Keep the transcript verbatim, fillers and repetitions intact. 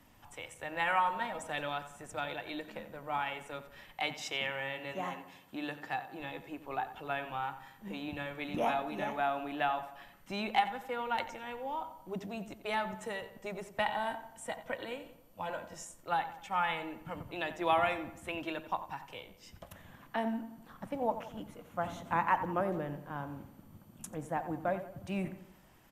artists, and there are male solo artists as well. Like you look at the rise of Ed Sheeran, and yeah. then you look at, you know, people like Paloma, who you know really yeah, well, we yeah. know well and we love. Do you ever feel like, do you know what, would we be able to do this better separately? Why not just like try and, you know, do our own singular pop package? Um, I think what keeps it fresh at the moment um, is that we both do